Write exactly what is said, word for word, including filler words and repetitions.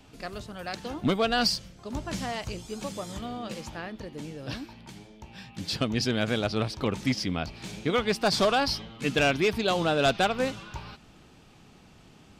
Carlos Honorato. Muy buenas. ¿Cómo pasa el tiempo cuando uno está entretenido, eh? Yo, a mí se me hacen las horas cortísimas. Yo creo que estas horas, entre las diez y la una de la tarde,